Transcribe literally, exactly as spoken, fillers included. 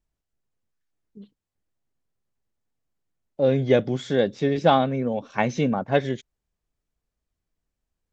嗯，也不是，其实像那种韩信嘛，他是